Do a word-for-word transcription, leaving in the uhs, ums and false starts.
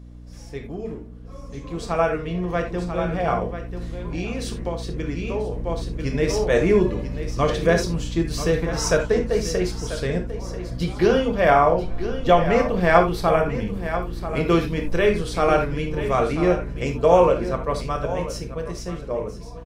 seguro de que o salário mínimo vai ter um ganho real. E isso possibilitou que nesse período nós tivéssemos tido cerca de setenta e seis por cento de ganho real, de aumento real do salário mínimo. Em dois mil e três o salário mínimo valia em dólares aproximadamente cinquenta e seis dólares.